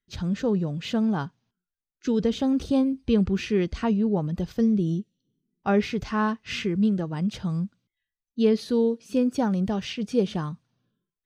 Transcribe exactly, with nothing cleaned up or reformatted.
承受永生了。主的升天并不是他与我们的分离，而是他使命的完成。耶稣先降临到世界上，